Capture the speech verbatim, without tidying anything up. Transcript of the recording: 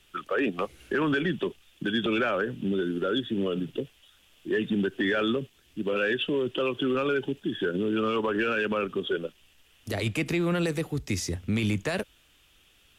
del país, ¿no? Es un delito, delito grave, un gravísimo delito, y hay que investigarlo, y para eso están los tribunales de justicia, ¿no? Yo no veo para qué van a llamar al COSENA. Ya, ¿y qué tribunales de justicia? ¿Militar